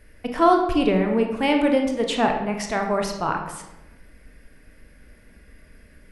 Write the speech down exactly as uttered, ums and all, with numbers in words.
I called Peter and we clambered into the truck next to our horse box.